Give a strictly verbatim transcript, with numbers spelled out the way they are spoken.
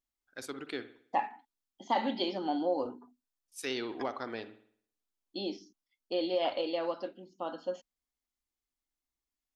É sobre o quê? Tá. Sabe o Jason Momoa? Sei, o Aquaman. Isso. Ele é, ele é o ator principal dessa série.